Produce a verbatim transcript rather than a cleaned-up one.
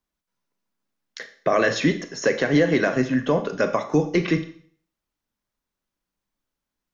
Par la suite, sa carrière est la résultante d'un parcours éclectique.